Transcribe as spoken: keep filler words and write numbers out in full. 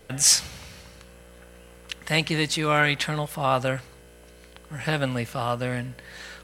Thank you that you are our eternal Father, our heavenly Father, and